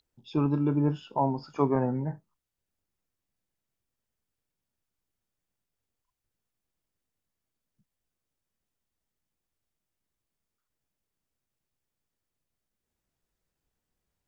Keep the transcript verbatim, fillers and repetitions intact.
Sürdürülebilir olması çok önemli.